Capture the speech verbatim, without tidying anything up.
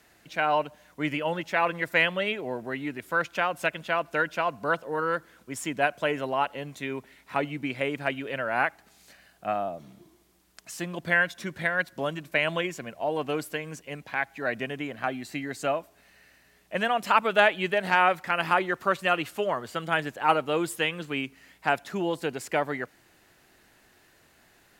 child? Were you the only child in your family, or were you the first child, second child, third child? Birth order, we see that plays a lot into how you behave, how you interact. Um, single parents, two parents, blended families, I mean, all of those things impact your identity and how you see yourself. And then on top of that, you then have kind of how your personality forms. Sometimes it's out of those things we have tools to discover your